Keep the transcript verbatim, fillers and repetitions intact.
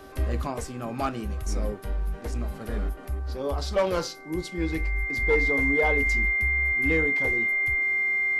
they can't see no money in it, so it's not for them. So as long as roots music is based on reality, lyrically,